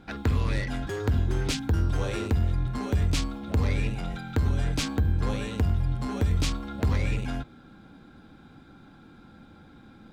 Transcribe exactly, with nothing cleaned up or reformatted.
I do it. Wait, wait, wait, wait, wait, wait, wait.